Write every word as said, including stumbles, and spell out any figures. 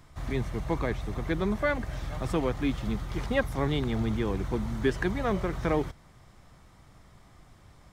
В принципе, по качеству, как и Донфэнг, особо отличий никаких нет. Сравнение мы делали по бескабинным тракторам.